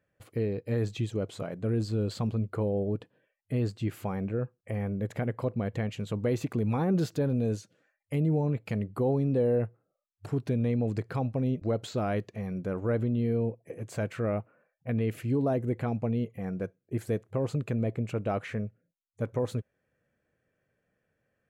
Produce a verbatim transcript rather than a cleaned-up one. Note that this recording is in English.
A S G's website. There is uh, something called A S G Finder, and it kind of caught my attention. So basically, my understanding is anyone can go in there, put the name of the company, website, and the revenue, et cetera. And if you like the company and that if that person can make introduction, that person